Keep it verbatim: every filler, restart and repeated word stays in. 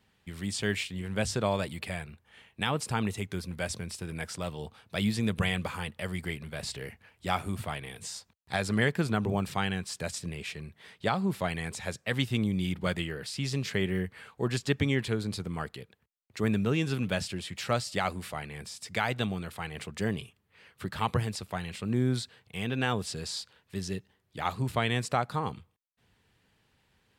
You've researched and you've invested all that you can. Now it's time to take those investments to the next level by using the brand behind every great investor, Yahoo Finance. As America's number one finance destination, Yahoo Finance has everything you need, whether you're a seasoned trader or just dipping your toes into the market. Join the millions of investors who trust Yahoo Finance to guide them on their financial journey. For comprehensive financial news and analysis, visit yahoo finance dot com.